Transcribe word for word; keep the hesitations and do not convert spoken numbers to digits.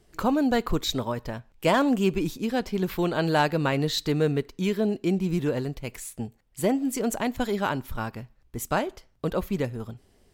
Willkommen bei Kutschenreuter. Gern gebe ich Ihrer Telefonanlage meine Stimme mit Ihren individuellen Texten. Senden Sie uns einfach Ihre Anfrage. Bis bald und auf Wiederhören.